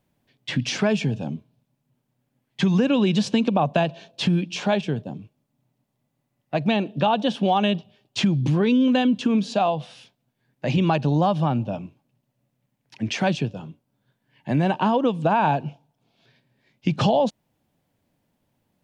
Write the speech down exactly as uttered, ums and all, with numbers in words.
to treasure them. To literally, just think about that, to treasure them. Like, man, God just wanted to bring them to himself that he might love on them and treasure them. And then out of that, he calls